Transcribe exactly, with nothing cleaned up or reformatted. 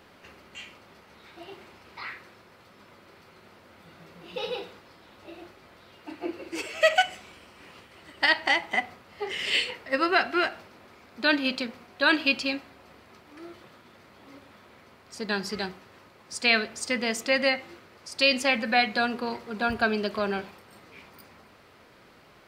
Baba, Baba, don't hit him. Don't hit him. Sit down. Sit down. Stay. Stay there. Stay there. Stay inside the bed. Don't go. Don't come in the corner.